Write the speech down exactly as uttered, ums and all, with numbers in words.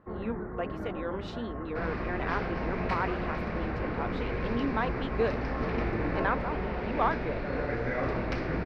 you, like you said, you're a machine, you're, you're an athlete, your body has to be in tip-top shape, and you might be good, and I'm telling you, you are good.